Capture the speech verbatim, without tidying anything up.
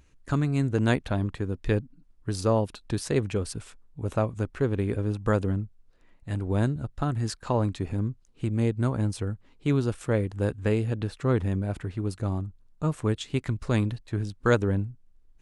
coming in the night time to the pit, resolved to save Joseph, without the privity of his brethren. And when, upon his calling to him, he made no answer, he was afraid that they had destroyed him after he was gone, of which he complained to his brethren.